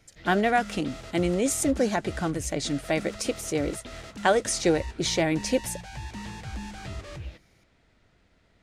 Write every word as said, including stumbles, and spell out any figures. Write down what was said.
I'm Narelle King, and in this Simply Happy Conversation Favourite Tips series, Alex Stewart is sharing tips